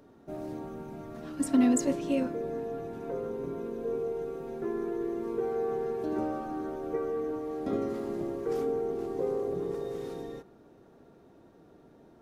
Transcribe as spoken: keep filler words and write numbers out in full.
That was when I was with you.